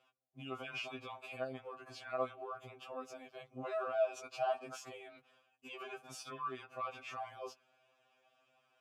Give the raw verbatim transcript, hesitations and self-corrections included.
You eventually don't care anymore because you're not really working towards anything. Whereas a tactics game, even if the story of Project Triangles